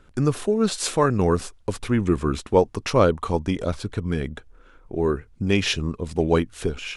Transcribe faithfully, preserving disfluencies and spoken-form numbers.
In the forests far north of Three Rivers dwelt the tribe called the Atikamekw, or Nation of the White Fish.